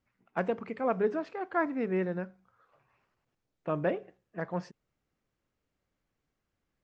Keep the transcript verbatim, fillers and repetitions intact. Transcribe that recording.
Até porque calabresa eu acho que é a carne vermelha, né? Também? É considerado.